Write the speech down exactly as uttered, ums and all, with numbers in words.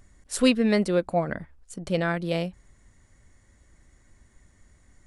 "Sweep him into a corner," said Thénardier.